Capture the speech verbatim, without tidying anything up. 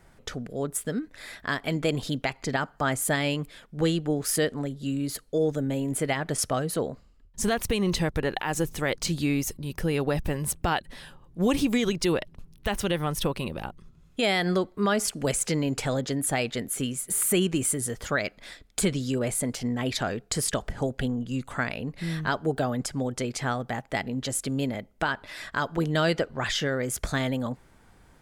towards them. Uh, and then he backed it up by saying, we will certainly use all the means at our disposal. So that's been interpreted as a threat to use nuclear weapons. But would he really do it? That's what everyone's talking about. Yeah, and look, most Western intelligence agencies see this as a threat to the U S and to NATO to stop helping Ukraine. Mm. Uh, we'll go into more detail about that in just a minute. But uh, we know that Russia is planning on